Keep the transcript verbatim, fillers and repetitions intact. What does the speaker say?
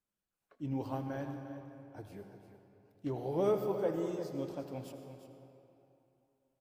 il nous ramène à Dieu. Il refocalise notre attention.